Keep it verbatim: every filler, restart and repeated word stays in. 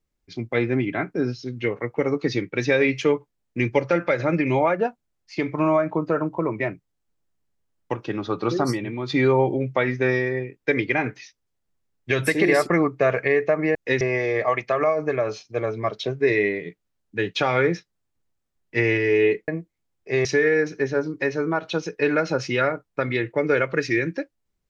es un país de migrantes. Es- Yo recuerdo que siempre se ha dicho, no importa el país a donde uno vaya, siempre uno va a encontrar un colombiano, porque nosotros Sí, también sí, hemos sido un país de, de migrantes. Yo te sí, quería sí, preguntar eh, también, eh, ahorita hablabas de las, de las marchas de, de Chávez. eh, ese- esas, esas marchas él las hacía también cuando era presidente.